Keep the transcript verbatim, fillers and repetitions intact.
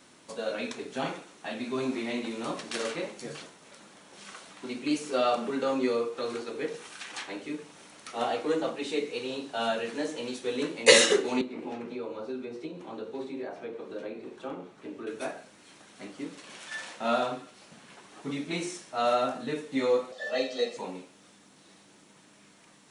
the right hip joint. I'll be going behind you now. Is that okay? Yes. Could you please uh, pull down your trousers a bit? Thank you. Uh, I couldn't appreciate any uh, redness, any swelling, any bony deformity or muscle wasting on the posterior aspect of the right hip joint. You can pull it back. Thank you. Uh, could you please uh, lift your right leg for me?